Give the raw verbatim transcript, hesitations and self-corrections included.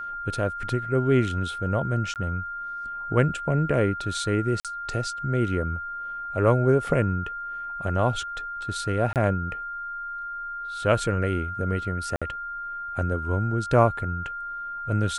but have particular reasons for not mentioning, went one day to see this test medium, along with a friend, and asked to see a hand. "Certainly," the medium said, and the room was darkened, and the